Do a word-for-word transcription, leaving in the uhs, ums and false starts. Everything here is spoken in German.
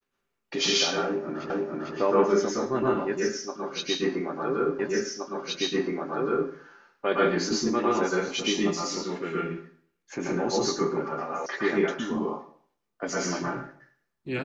gestalten. Ich glaube, das ist auch immer noch jetzt noch auf stetigen Wandel, jetzt noch auf stetigen Wandel, weil wir müssen immer noch selbst verstehen, was du so für, für eine Auswirkung hast, Kreatur. Also, was ich meine? Ja.